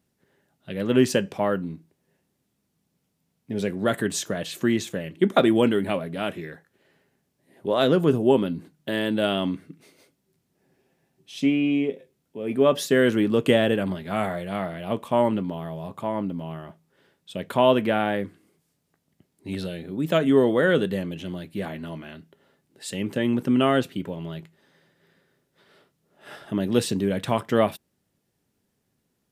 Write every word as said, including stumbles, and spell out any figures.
Like, I literally said pardon. It was like record scratch, freeze frame. You're probably wondering how I got here. Well, I live with a woman, and um, she, well, we go upstairs, we look at it. I'm like, all right, all right, I'll call him tomorrow. I'll call him tomorrow. So I call the guy. He's like, we thought you were aware of the damage. I'm like, yeah, I know, man. The same thing with the Menards people. I'm like, I'm like, listen, dude, I talked her off.